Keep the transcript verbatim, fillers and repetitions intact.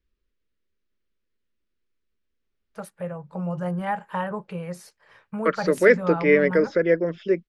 Entonces, pero como dañar algo que es muy Por parecido supuesto a un que me humano. causaría conflicto.